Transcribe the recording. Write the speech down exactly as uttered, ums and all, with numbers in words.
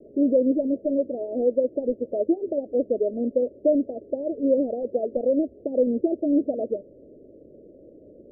Y ya iniciamos con el trabajo de escarificación para posteriormente compactar y dejar adecuado el terreno para iniciar con la instalación.